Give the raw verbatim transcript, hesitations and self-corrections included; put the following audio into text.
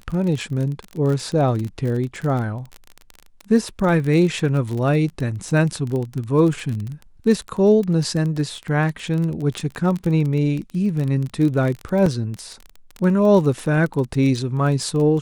punishment, or a salutary trial. This privation of light and sensible devotion, this coldness and distraction which accompany me even into thy presence, when all the faculties of my soul